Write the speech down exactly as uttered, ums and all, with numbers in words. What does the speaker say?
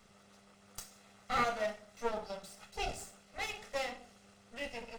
other problems. Please make the written